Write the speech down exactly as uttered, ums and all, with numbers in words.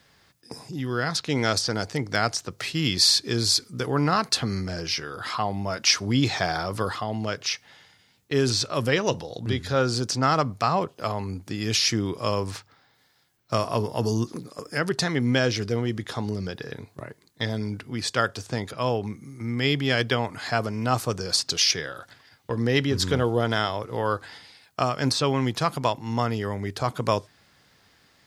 you were asking us, and I think that's the piece, is that we're not to measure how much we have or how much is available, mm-hmm. because it's not about um, the issue of, uh, of, of every time we measure, then we become limited. Right. And we start to think, oh, maybe I don't have enough of this to share, or maybe it's mm-hmm. going to run out. Or uh, and so when we talk about money, or when we talk about